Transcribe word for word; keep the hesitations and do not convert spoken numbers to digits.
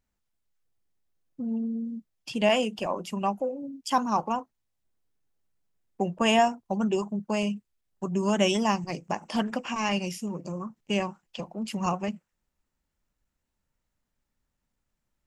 Ừm, thì đấy kiểu chúng nó cũng chăm học lắm. Cùng quê á, có một đứa cùng quê, một đứa đấy là ngày bạn thân cấp hai ngày xưa của tớ, kiểu kiểu cũng trùng hợp ấy.